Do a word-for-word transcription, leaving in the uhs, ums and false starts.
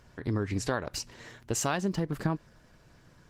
emerging startups. The size and type of company